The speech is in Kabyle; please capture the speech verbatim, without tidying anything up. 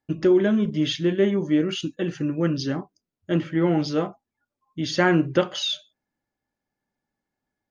n tawla i d-yeclala uvirus n alef n wanza, anflyunza, yesɛan ddeqs